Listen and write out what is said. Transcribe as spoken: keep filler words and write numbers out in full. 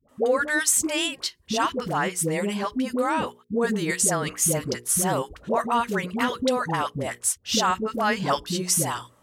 Order stage. Shopify is there to help you grow. Whether you're selling scented soap or offering outdoor outfits, Shopify helps you sell.